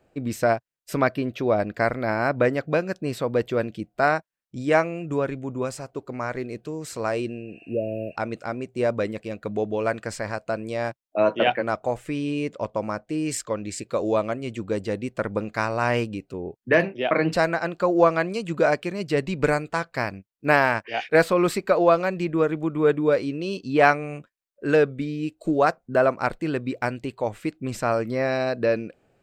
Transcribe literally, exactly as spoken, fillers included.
bisa semakin cuan karena banyak banget nih sobat cuan kita yang dua ribu dua puluh satu kemarin itu selain ya amit-amit ya banyak yang kebobolan kesehatannya, uh, Ya, terkena COVID, otomatis kondisi keuangannya juga jadi terbengkalai gitu. Dan ya, perencanaan keuangannya juga akhirnya jadi berantakan. Nah, ya, resolusi keuangan di dua ribu dua puluh dua ini yang lebih kuat dalam arti lebih anti COVID misalnya dan